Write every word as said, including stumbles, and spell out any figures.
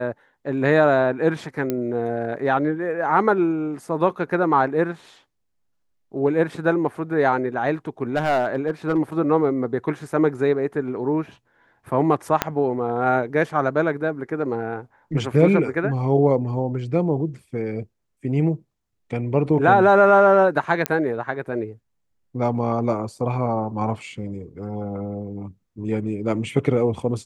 اللي هي القرش كان آه، يعني عمل صداقة كده مع القرش. والقرش ده المفروض يعني عيلته كلها، القرش ده المفروض ان هو ما ما بياكلش سمك زي بقية القروش. فهم اتصاحبوا. ما جاش على بالك ده قبل كده؟ ما ما مش ده شفتوش قبل ال- كده؟ ما هو ما هو مش ده موجود في في نيمو؟ كان برضو لا كان. لا لا لا لا لا، ده حاجة تانية، ده حاجة تانية. لا، ما لا الصراحة ما اعرفش يعني، آه يعني لا مش فاكر قوي خالص